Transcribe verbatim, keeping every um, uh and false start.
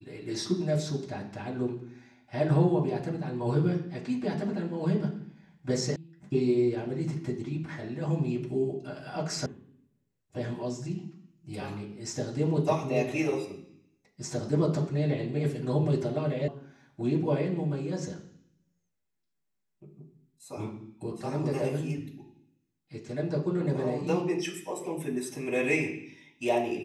الاسلوب نفسه بتاع التعلم، هل هو بيعتمد على الموهبه؟ اكيد بيعتمد على الموهبه، بس في عمليه التدريب خلاهم يبقوا اكثر. فاهم قصدي؟ يعني استخدموا صح، ده اكيد اصلا استخدموا التقنيه العلميه في ان هم يطلعوا العيال ويبقوا عيال مميزه. صح والكلام ده كمان، الكلام ده كله انا بلاقيه ده بنشوف اصلا في الاستمراريه. يعني